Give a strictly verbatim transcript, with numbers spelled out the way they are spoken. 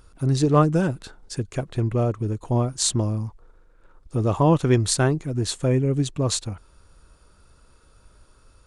"And is it like that?" said Captain Blood with a quiet smile, though the heart of him sank at this failure of his bluster.